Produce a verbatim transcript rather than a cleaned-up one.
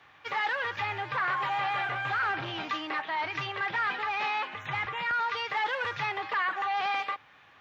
जरूर तेनू खावे वीर दी ना कर दी मजाक वे